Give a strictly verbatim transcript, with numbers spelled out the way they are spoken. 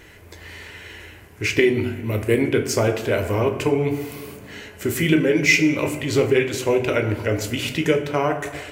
Wir stehen im Advent, der Zeit der Erwartung. Für viele Menschen auf dieser Welt ist heute ein ganz wichtiger Tag.